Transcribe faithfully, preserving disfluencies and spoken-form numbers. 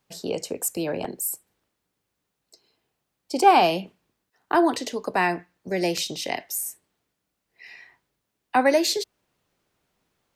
here to experience. Today, I want to talk about relationships. A relationship